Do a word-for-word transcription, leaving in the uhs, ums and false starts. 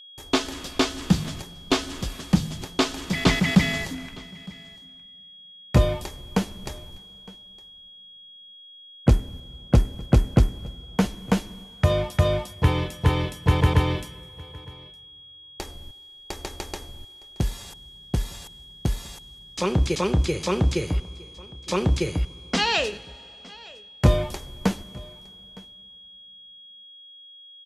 Funky, funky, funky, funky. Hey!